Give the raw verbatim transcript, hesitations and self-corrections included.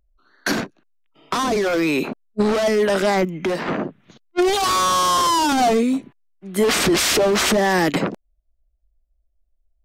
Irie. Well read. Why? This is so sad.